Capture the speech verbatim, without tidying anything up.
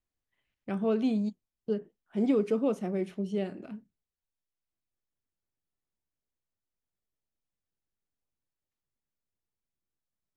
然后立一是很久之后才会出现的。